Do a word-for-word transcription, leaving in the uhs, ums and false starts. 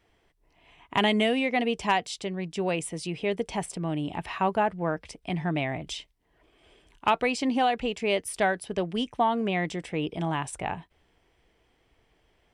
And I know you're going to be touched and rejoice as you hear the testimony of how God worked in her marriage. Operation Heal Our Patriots starts with a week-long marriage retreat in Alaska.